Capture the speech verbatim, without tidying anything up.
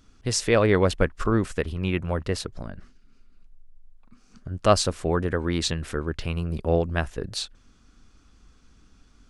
His failure was but proof that he needed more discipline, and thus afforded a reason for retaining the old methods.